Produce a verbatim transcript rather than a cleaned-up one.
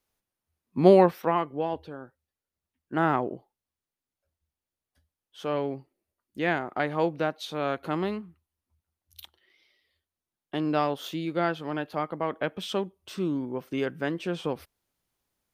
more frog water now. So yeah, I hope that's uh, coming, and I'll see you guys when I talk about episode two of the Adventures of